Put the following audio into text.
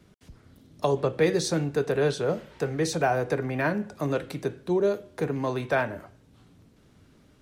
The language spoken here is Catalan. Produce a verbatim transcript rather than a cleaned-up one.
El paper de Santa Teresa també serà determinant en l'arquitectura carmelitana.